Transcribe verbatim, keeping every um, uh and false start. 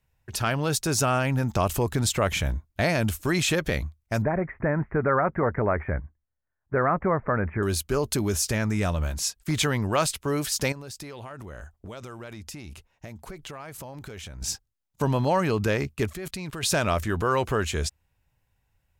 Timeless design and thoughtful construction, and free shipping, and that extends to their outdoor collection. Their outdoor furniture is built to withstand the elements, featuring rust-proof stainless steel hardware, weather-ready teak, and quick-dry foam cushions. For Memorial Day, get fifteen percent off your Burrow purchase